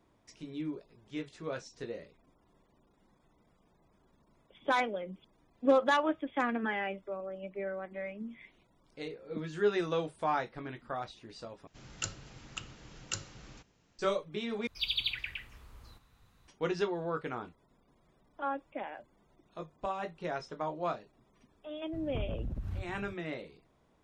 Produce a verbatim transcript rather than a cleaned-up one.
can you give to us today? Silence. Well, that was the sound of my eyes rolling, if you were wondering. It, it was really lo-fi coming across your cell phone. So, B, we... what is it we're working on? Podcast. A podcast about what? Anime. Anime.